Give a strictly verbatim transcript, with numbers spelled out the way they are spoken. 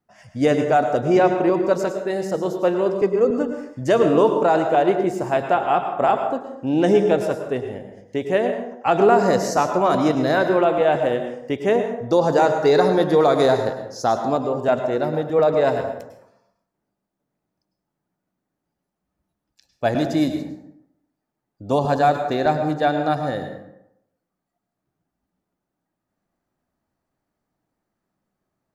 ये अधिकार तभी आप प्रयोग कर सकते हैं सदोष परिरोध के विरुद्ध जब लोक प्राधिकारी की सहायता आप प्राप्त नहीं कर सकते हैं। ठीक है, अगला है सातवां, ये नया जोड़ा गया है। ठीक है, दो हज़ार तेरह में जोड़ा गया है, सातवां दो हज़ार तेरह में जोड़ा गया है। पहली चीज दो हज़ार तेरह भी जानना है।